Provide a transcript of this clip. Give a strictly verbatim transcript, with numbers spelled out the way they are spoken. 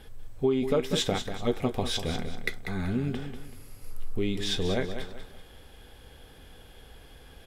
we go to the stack, open up our stack, and we select